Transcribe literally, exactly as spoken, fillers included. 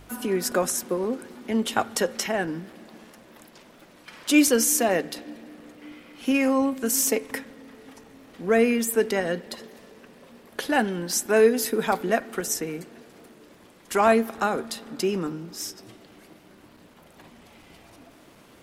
Matthew's Gospel in chapter ten. Jesus said, "Heal the sick, raise the dead, cleanse those who have leprosy, drive out demons."